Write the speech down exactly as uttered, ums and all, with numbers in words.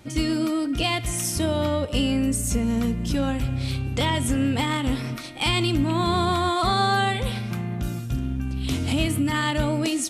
To get so insecure doesn't matter anymore. He's not always